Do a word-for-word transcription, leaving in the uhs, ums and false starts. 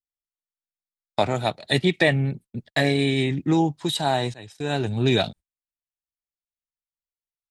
ขอโทษครับไอ้ที่เป็นไอ้รูปผู้ชายใส่เสื้อเหลือง